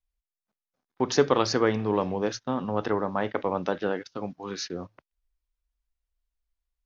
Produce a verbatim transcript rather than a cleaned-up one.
Potser per la seva índole modesta no va treure mai cap avantatge d'aquesta composició.